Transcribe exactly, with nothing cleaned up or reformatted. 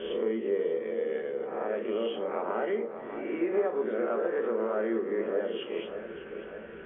και ανακοινώσαμε χαμάρι ήδη από τις δεκαπέντε Φεβρουαρίου δύο χιλιάδες είκοσι.